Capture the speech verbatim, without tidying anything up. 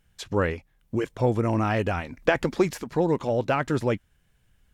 spray with povidone iodine. That completes the protocol doctors like